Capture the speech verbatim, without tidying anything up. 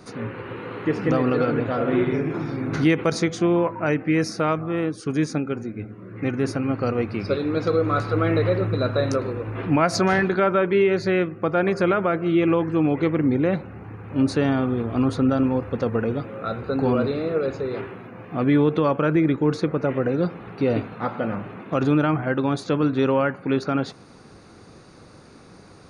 किसके दाव लगा के ये प्रशिक्षु आईपीएस साहब सुजीत शंकर जी के निर्देशन में कार्रवाई की। सर इनमें से कोई मास्टरमाइंड है क्या जो खिलाता है इन लोगों को? मास्टरमाइंड का तो अभी ऐसे पता नहीं चला, बाकी ये लोग जो मौके पर मिले उनसे अनुसंधान में और पता पड़ेगा कौन है। वैसे ही अभी वो तो आपराधिक रिकॉर्ड से पता पड़ेगा क्या है। आपका नाम? Arjun Ram, head constable zero आठ पुलिस थाना।